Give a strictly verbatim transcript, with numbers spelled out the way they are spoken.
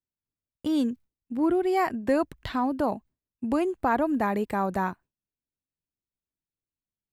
ᱤᱧ ᱵᱩᱨᱩ ᱨᱮᱭᱟᱜ ᱫᱟᱹᱵᱽ ᱴᱷᱟᱶ ᱫᱚ ᱵᱟᱹᱧ ᱯᱟᱨᱚᱢ ᱫᱟᱲᱮ ᱠᱟᱣᱫᱟ ᱾